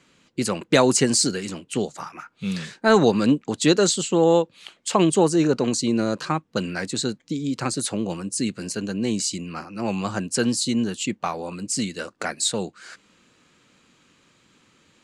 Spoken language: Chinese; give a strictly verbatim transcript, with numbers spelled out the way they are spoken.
一种标签式的一种做法嘛。嗯，但是我们我觉得是说创作这个东西呢，它本来就是第一，它是从我们自己本身的内心嘛，那我们很真心的去把我们自己的感受